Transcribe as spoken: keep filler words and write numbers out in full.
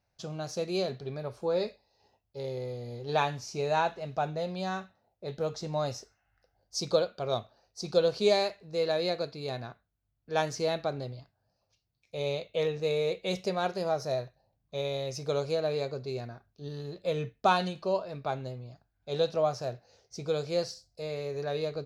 una serie, el primero fue eh, la ansiedad en pandemia, el próximo es psico- perdón, psicología de la vida cotidiana, la ansiedad en pandemia. Eh, el de este martes va a ser eh, psicología de la vida cotidiana, el, el pánico en pandemia. El otro va a ser psicología eh, de la vida cotidiana.